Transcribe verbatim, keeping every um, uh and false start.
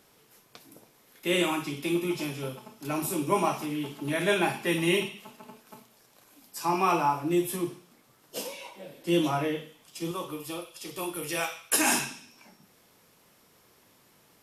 They on the thing to change Lamsum Roma T V, Nerlena, Teni, Tamala, Nitu, De Mare, Chulo Gubja, Chiton Gubja.